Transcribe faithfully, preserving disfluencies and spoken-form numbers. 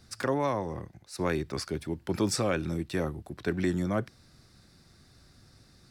скрывала свои, так сказать, вот потенциальную тягу к употреблению напитков.